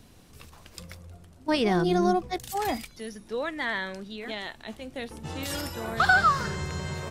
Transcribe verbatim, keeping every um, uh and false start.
Wait, um... need a little bit more. There's a door now here. Yeah, I think there's two doors.